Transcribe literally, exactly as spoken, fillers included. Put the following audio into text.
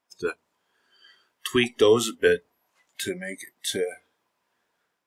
to tweak those a bit to make it to